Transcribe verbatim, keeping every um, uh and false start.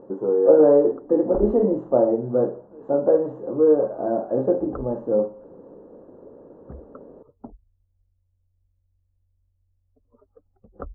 So, yeah. Alright, teleportation is fine, but sometimes apa, uh, I also think to myself,